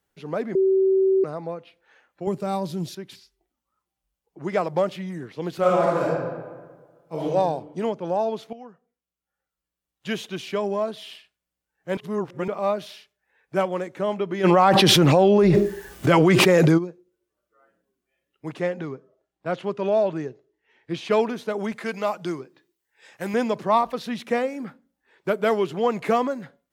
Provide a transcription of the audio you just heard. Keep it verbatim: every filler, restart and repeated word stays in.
or maybe how much? four thousand six. We got a bunch of years. Let me say it like that. Of law. You know what the law was for? Just to show us and to to us that when it comes to being righteous and holy, that we can't do it. We can't do it. That's what the law did. It showed us that we could not do it. And then the prophecies came that there was one coming